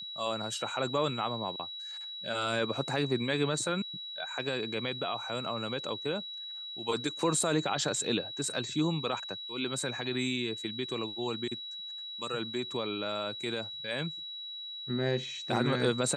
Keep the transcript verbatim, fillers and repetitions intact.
اه انا هشرحها لك بقى ونلعبها مع بعض. أه بحط حاجه في دماغي مثلا، حاجه جماد بقى او حيوان او نبات او كده، وبديك فرصه ليك عشر اسئله تسال فيهم براحتك، تقول لي مثلا الحاجه دي في البيت ولا جوه البيت، بره البيت ولا كده، فاهم؟ ماشي لحد ما تمام. مثلا